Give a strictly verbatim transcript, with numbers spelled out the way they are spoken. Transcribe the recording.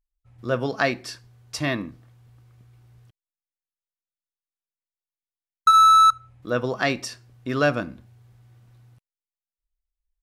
Level eight, ten. Level eight, eleven.